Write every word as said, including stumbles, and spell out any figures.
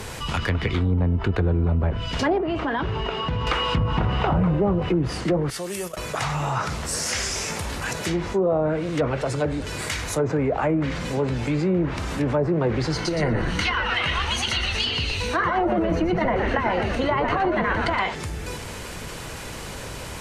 akan keinginan itu terlalu lambat. Mana pergi semalam? Ah, yang, eh, yang, sorry yang. Ah, terlupa ah, yang tak sengaja. Sorry, sorry. I was busy revising my business plan. Ya, busy, busy. Ha, I S M S you tak nak reply. Bila I call, you tak nak angkat.